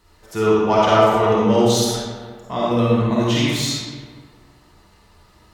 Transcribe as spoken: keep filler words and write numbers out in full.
to watch out for the most on the, on the Chiefs.